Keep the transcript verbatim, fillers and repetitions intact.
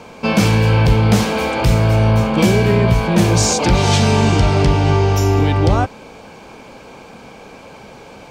But if you're stuck around with what